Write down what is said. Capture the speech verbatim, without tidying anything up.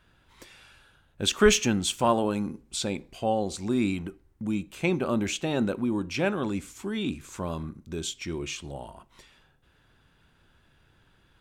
As Christians following Saint Paul's lead, we came to understand that we were generally free from this Jewish law.